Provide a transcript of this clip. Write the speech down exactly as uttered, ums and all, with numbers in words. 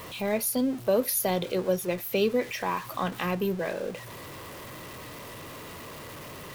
Harrison both said it was their favorite track on Abbey Road.